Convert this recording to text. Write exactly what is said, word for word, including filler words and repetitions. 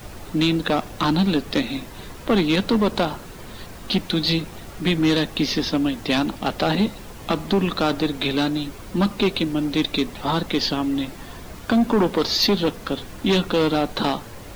नींद का आनंद लेते हैं। पर यह तो बता कि तुझे भी मेरा किसी समय ध्यान आता है? अब्दुल कादिर गिलानी मक्के के मंदिर के द्वार के सामने कंकड़ों पर सिर रखकर यह कह रहा था